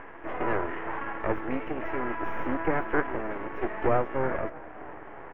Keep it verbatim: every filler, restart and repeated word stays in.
Him, as we continue to seek after Him together as